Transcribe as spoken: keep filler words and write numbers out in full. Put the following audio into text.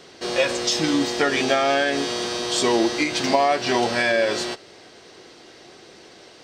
F two thirty-nine. So each module has